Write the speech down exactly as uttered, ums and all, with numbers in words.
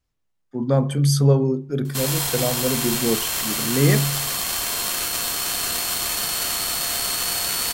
Buradan tüm Slav ırkına da selamları bir borç duyuyorum. Neyi?